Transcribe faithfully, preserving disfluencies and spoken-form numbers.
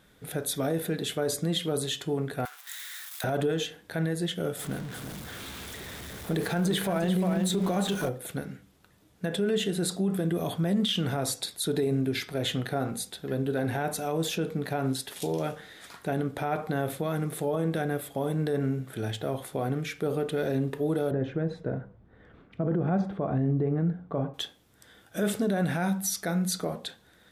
verzweifelt, ich weiß nicht, was ich tun kann. Dadurch kann er sich öffnen. Und er kann sich vor allen Dingen zu Gott öffnen. Natürlich ist es gut, wenn du auch Menschen hast, zu denen du sprechen kannst. Wenn du dein Herz ausschütten kannst vor deinem Partner, vor einem Freund, deiner Freundin, vielleicht auch vor einem spirituellen Bruder oder Schwester. Aber du hast vor allen Dingen Gott. Öffne dein Herz ganz Gott.